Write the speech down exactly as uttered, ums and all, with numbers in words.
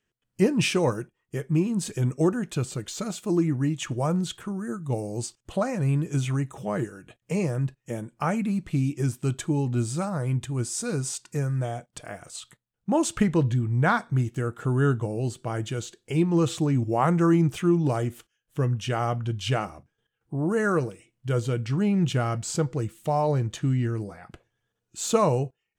In short, it means in order to successfully reach one's career goals, planning is required, and an I D P is the tool designed to assist in that task. Most people do not meet their career goals by just aimlessly wandering through life from job to job. Rarely does a dream job simply fall into your lap. So,